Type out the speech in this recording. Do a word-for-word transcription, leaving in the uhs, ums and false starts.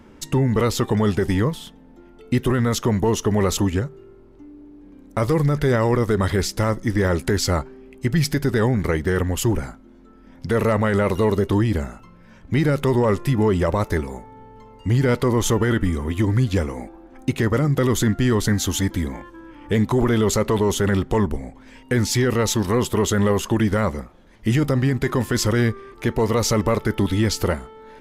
¿Tú un brazo como el de Dios? ¿Y truenas con voz como la suya? Adórnate ahora de majestad y de alteza, y vístete de honra y de hermosura. Derrama el ardor de tu ira. Mira a todo altivo y abátelo. Mira a todo soberbio y humíllalo, y quebranta a los impíos en su sitio. Encúbrelos a todos en el polvo, encierra sus rostros en la oscuridad. Y yo también te confesaré que podrás salvarte tu diestra.